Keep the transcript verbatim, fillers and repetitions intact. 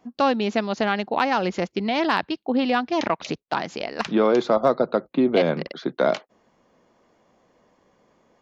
toimii semmoisena niin kuin ajallisesti, ne elää pikkuhiljaa kerroksittain siellä. Joo, ei saa hakata kiveen Et, sitä.